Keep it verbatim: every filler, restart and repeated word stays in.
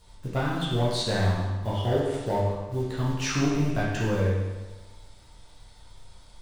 The bounce walks down, a whole flock will come trooping back to earth.